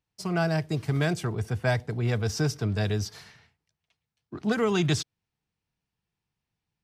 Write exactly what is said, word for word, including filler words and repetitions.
Also not acting commensurate with the fact that we have a system that is literally destroying